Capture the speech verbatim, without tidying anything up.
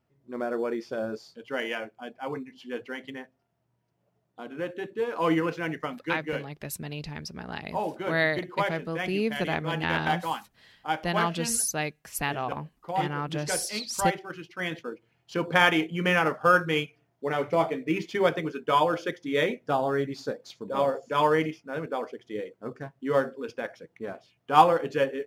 no matter what he says. That's right. Yeah, I, I wouldn't suggest drinking it. Uh, da, da, da, da. Oh, you're listening on your phone. Good, I've good. been like this many times in my life. Oh, good. Where good question. If I believe you, that I'm enough, uh, then I'll just like settle and I'll just ink price versus transfers. So, Patty, you may not have heard me when I was talking. These two, I think, was a dollar sixty-eight, dollar eighty-six for dollar dollar eighty. No, it was dollar sixty-eight. Okay, you are dyslexic. Yes, dollar. It's a